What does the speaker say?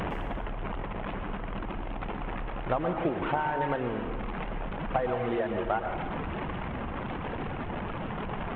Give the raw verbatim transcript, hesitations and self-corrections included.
แล้วมันขู่ฆ่าเนี่ยมันไปโรงเรียนหรือปะ